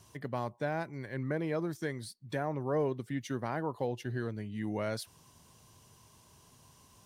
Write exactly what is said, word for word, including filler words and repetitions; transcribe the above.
think about that and, and many other things down the road, the future of agriculture here in the U S